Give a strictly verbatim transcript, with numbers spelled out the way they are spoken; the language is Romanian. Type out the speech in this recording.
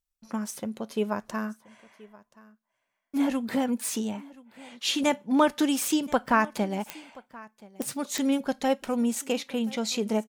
noastre împotriva ta. Ne rugăm ție și ne mărturisim păcatele. Îți mulțumim că tu ai promis că ești credincios și drept